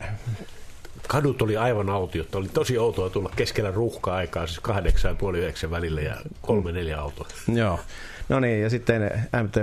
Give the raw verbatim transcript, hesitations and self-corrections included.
kadut oli aivan autiot. Oli tosi outoa tulla keskellä ruuhka-aikaa, siis kahdeksan ja puoli yhdeksän välillä ja kolme neljä autoa. Joo. No niin, ja sitten M T